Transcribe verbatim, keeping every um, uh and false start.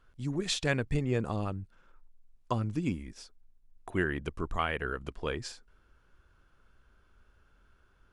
You wished an opinion on... on these?" queried the proprietor of the place.